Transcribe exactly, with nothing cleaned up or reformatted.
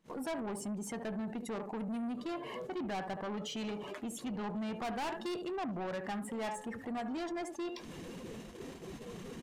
За восемьдесят одну пятерку в дневнике ребята получили и съедобные подарки, и наборы канцелярских принадлежностей,